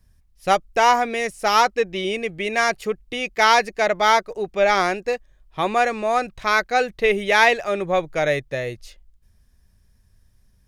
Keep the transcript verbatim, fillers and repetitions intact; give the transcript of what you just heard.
सप्ताहमे सात दिन बिना छुट्टी काज करबाक उपरान्त हमर मन थाकल ठेहियायल अनुभव करैत अछि।